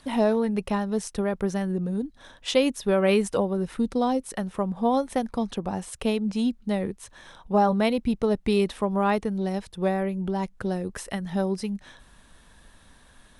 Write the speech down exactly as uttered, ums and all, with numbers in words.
a hole in the canvas to represent the moon. Shades were raised over the footlights, and from horns and contrabass came deep notes, while many people appeared from right and left wearing black cloaks and holding